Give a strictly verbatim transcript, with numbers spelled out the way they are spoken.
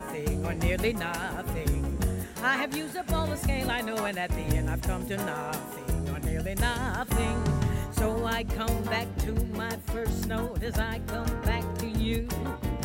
Nothing or nearly nothing. I have used up all the scale I know, and at the end I've come to nothing or nearly nothing. So I come back to my first note as I come back to you.